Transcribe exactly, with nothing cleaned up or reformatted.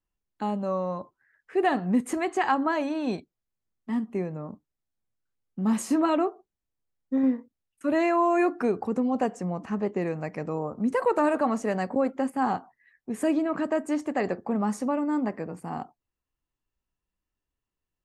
あの、普段めちゃめちゃ甘い、なんていうの、マシュマロ？うん。それをよく子供たちも食べてるんだけど、見たことあるかもしれない。こういったさ、うさぎの形してたりとか、これマシュマロなんだけどさ。